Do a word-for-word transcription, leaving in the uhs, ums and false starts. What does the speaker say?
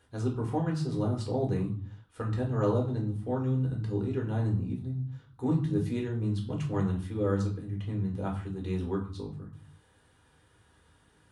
As the performances last all day, from ten or eleven in the forenoon until eight or nine in the evening, going to the theatre means much more than a few hours of entertainment after the day's work is over.